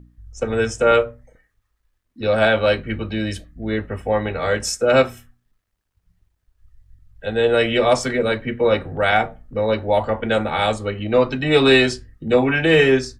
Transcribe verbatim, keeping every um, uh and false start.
some of this stuff. You'll have like people do these weird performing arts stuff. And then like you also get like people like rap. They'll like walk up and down the aisles like, you know what the deal is, you know what it is.